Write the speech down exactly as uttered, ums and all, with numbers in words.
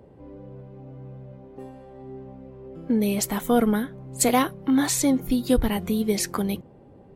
De esta forma, será más sencillo para ti desconectar